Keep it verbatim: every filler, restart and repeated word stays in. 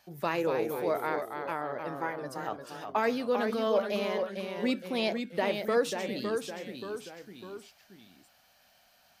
vital, vital for, for our, our, our, our environmental health? health? Are you going to go and, and replant, replant diverse, diverse trees? trees?